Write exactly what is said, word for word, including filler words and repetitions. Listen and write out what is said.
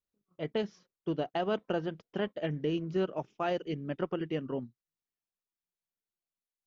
It is to the ever-present threat and danger of fire in metropolitan Rome.